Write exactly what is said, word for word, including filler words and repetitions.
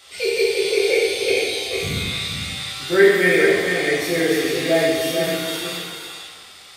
Great video. Seriously, you guys.